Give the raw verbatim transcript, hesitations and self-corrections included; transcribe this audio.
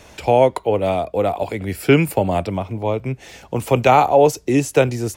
Talk oder, oder auch irgendwie Filmformate machen wollten. Und von da aus ist dann dieses